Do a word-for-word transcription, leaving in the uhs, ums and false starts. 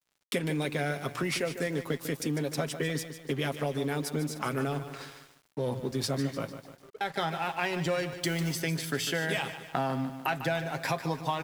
get them in like a, a pre-show thing, a quick fifteen minute touch base, maybe after all the announcements. I don't know. We'll, we'll do something, but... Back on, I, I enjoy doing these things for sure. Yeah. Um, I've done a couple of podcasts